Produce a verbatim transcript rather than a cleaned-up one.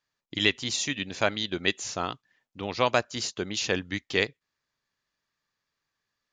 Il est issu d'une famille de médecins, dont Jean-Baptiste Michel Bucquet.